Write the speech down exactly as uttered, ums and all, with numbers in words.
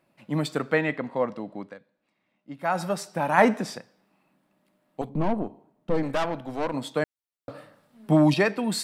Имаш търпение към хората около теб. И казва, старайте се. Отново, той им дава отговорност. Той им казва, положете